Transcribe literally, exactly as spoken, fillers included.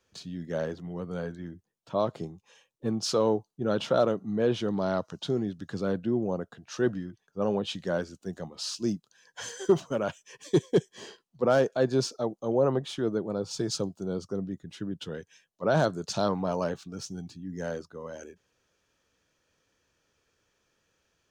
to you guys more than I do talking. And so, you know, I try to measure my opportunities because I do want to contribute. I don't want you guys to think I'm asleep, but I, but I, I just, I, I want to make sure that when I say something that's going to be contributory, but I have the time of my life listening to you guys go at it.